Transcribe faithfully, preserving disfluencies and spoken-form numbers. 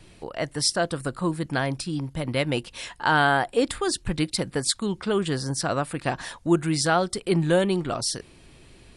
At the start of the COVID nineteen pandemic, uh, it was predicted that school closures in South Africa would result in learning losses.